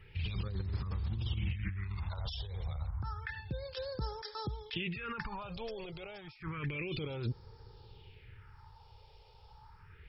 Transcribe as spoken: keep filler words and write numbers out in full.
Идя на поводу у набирающего обороты раз...